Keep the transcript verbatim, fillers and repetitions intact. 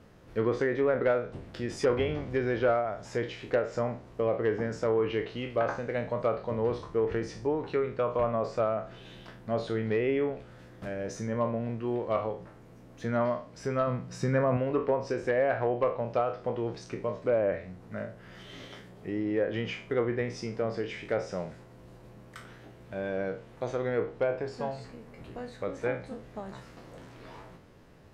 Eu gostaria de lembrar que se alguém desejar certificação pela presença hoje aqui, basta entrar em contato conosco pelo Facebook ou então pela nossa nosso e-mail, é, cinemamundo cinema, cinema, cinemamundo ponto c c arroba contato ponto u f s c ponto b r, né? E a gente providencia então a certificação. É, passa para o meu Peterson. Pode, pode ser? Pode.